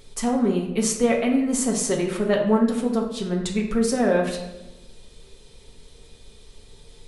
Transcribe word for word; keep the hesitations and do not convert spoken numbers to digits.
Tell me, is there any necessity for that wonderful document to be preserved?